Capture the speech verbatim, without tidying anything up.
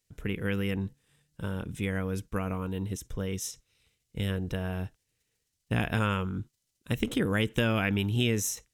pretty early, and uh, Vieira was brought on in his place. And uh, that um, I think you're right, though. I mean, he is